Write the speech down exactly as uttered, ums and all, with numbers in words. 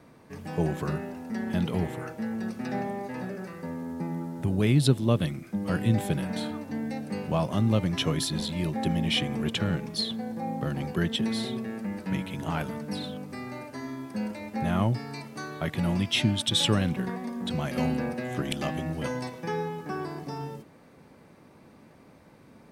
over and over. The ways of loving are infinite, while unloving choices yield diminishing returns, burning bridges, making islands. Now, I can only choose to surrender to my own free loving will.